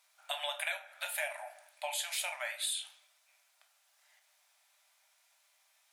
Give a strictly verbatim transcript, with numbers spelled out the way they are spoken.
amb la Creu de Ferro pels seus serveis.